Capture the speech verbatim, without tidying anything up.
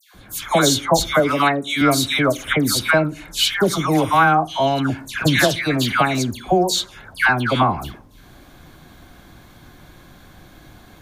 Kelly Cox overnight, U M C up three percent, cyclical higher on congestion in Chinese ports and demand.